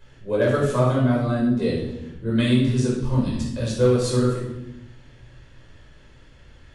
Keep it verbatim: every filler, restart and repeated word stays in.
Whatever Father Madeleine did remained his opponent, as though a sort of